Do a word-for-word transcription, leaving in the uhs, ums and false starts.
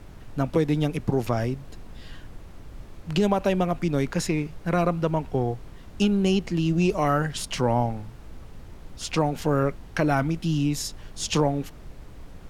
ng pwede niyang i-provide. Ginawa tayong mga Pinoy kasi nararamdaman ko, innately we are strong. Strong for calamities, strong